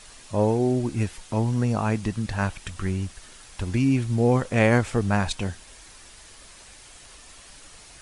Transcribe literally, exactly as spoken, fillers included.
Oh, if only I didn't have to breathe, to leave more air for Master.